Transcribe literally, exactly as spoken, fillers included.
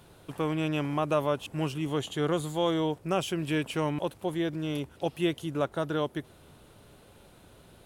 Uzupełnieniem ma dawać możliwość rozwoju naszym dzieciom, odpowiedniej opieki dla kadry opiekuńczej.